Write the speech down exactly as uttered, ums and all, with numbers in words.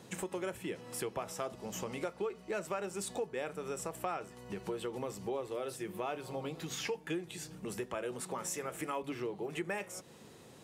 de fotografia, seu passado com sua amiga Chloe e as várias descobertas dessa fase. Depois de algumas boas horas e vários momentos chocantes, nos deparamos com a cena final do jogo, onde Max